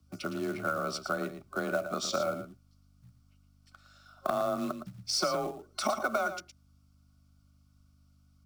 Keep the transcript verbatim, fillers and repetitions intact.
interviewed her. It was a great, great episode. Um, so talk about